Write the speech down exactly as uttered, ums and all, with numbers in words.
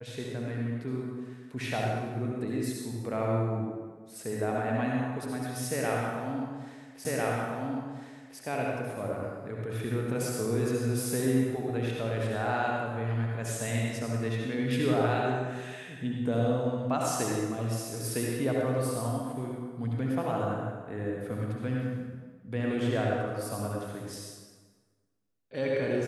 achei também muito puxado pro grotesco, para o, sei lá, é mais uma coisa mais visceral, não, visceral, não, mas cara, tô fora, eu prefiro outras coisas, eu sei um pouco da história já, talvez não me acrescente, só me deixe meio enjoado, então passei, mas eu sei que a produção foi muito bem falada, né? É, foi muito bem, bem elogiada a produção da Netflix. É, cara,